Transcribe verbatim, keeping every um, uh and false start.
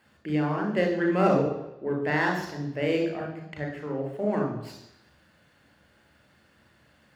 Beyond and remote were vast and vague architectural forms.